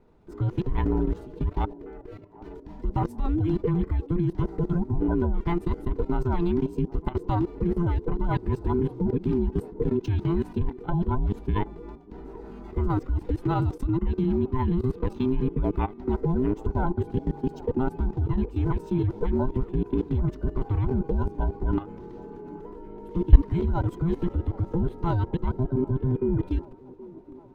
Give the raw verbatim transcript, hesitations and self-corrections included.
Скофигменно посетителя. Татарстан – вид привлекает туристов по-другому. Новая концепция под названием «Визит Татарстан» призывает продавать гостям республики не достопримечательности, а удовольствие. Казанского спецназовца наградили медалью за спасение ребенка. Напомним, что в августе две тысячи пятнадцатого года Алексей Васильев поймал трехлетнюю девочку, которая выпала с балкона. Студентка Белорусского института КФУ стала педагогом года Удмуртии.